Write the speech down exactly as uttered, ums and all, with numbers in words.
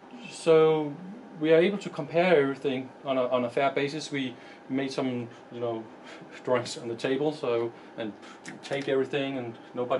so we are able to compare everything on a, on a fair basis. We made some, you know, drawings on the table, so and taped everything, and nobody